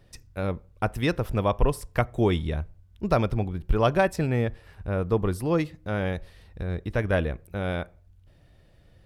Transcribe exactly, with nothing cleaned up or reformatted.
э, ответов на вопрос «какой я?». Ну, там это могут быть прилагательные, э, добрый, злой э, э, и так далее. Э,